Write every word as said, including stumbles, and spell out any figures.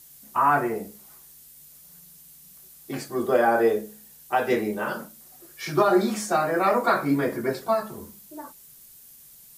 are x plus doi are Adelina și doar x are Raluca, că îi mai trebuie patru. Da.